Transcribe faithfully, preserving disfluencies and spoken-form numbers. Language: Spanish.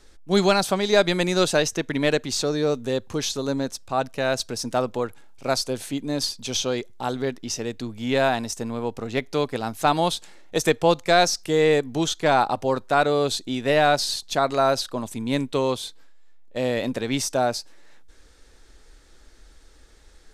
Muy buenas familia, bienvenidos a este primer episodio de Push the Limits Podcast presentado por Raster Fitness. Yo soy Albert y seré tu guía en este nuevo proyecto que lanzamos. Este podcast que busca aportaros ideas, charlas, conocimientos, eh, entrevistas